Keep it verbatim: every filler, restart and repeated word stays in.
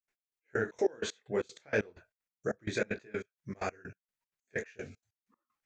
Her course was titled Representative Modern Fiction.